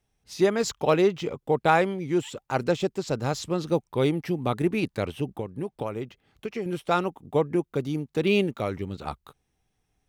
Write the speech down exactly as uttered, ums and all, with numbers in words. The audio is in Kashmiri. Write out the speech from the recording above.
C M S college, Kottayam, یُس اردہَ شیتھ تہٕ سدہَ ہَس منٛز گوٚو قٲیِم، چھُ مغربی طرزُک گۄڈٕنیُک کالج تہٕ چھُ ہندوستانُک گۄڈٕنیُک قٔدیٖم تریٖن کالجَو منٛز اکھ۔